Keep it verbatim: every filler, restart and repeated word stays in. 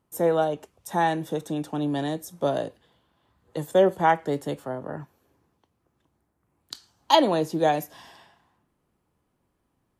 say like ten, fifteen, twenty minutes, but if they're packed, they take forever. Anyways, you guys,